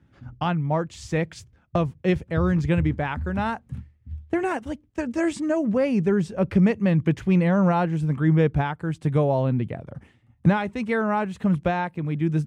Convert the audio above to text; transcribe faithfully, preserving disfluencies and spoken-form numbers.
on March sixth of if Aaron's going to be back or not. They're not like there, there's no way there's a commitment between Aaron Rodgers and the Green Bay Packers to go all in together. Now I think Aaron Rodgers comes back and we do this